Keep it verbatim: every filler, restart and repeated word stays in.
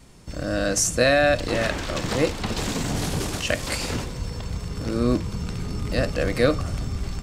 Uh, is there? Yeah, okay. Check. Ooh. Yeah, there we go.